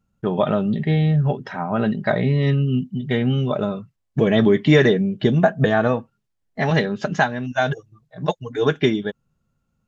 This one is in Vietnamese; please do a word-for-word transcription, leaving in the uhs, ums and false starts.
kiểu gọi là những cái hội thảo hay là những cái những cái gọi là buổi này buổi kia để kiếm bạn bè đâu. Em có thể sẵn sàng em ra đường em bốc một đứa bất kỳ về